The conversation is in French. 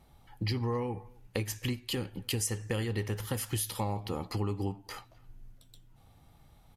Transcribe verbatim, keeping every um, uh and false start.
Dubrow explique que cette période était très frustrante pour le groupe.